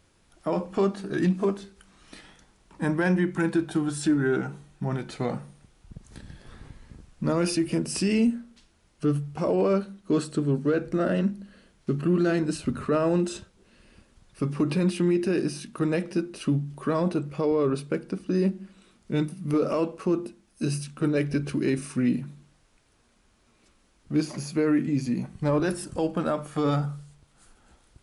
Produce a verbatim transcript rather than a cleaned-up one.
output, uh, input, and then we print it to the serial monitor. Now as you can see, the power goes to the red line, the blue line is the ground, the potentiometer is connected to ground and power respectively, and the output is connected to A three. This is very easy. Now let's open up the